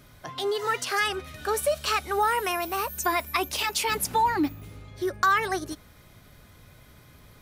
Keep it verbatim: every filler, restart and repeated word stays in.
I need more time. Go save Cat Noir, Marinette. But I can't transform. You are, Lady.